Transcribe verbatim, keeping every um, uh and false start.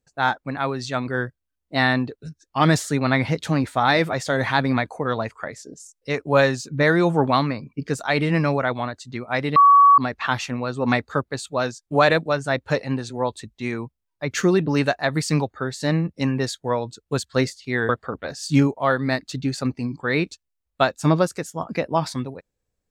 that when I was younger. And honestly, when I hit twenty-five, I started having my quarter life crisis. It was very overwhelming because I didn't know what I wanted to do. I didn't know what my passion was, what my purpose was, what it was I put in this world to do. I truly believe that every single person in this world was placed here for a purpose. You are meant to do something great, but some of us get, get lost on the way.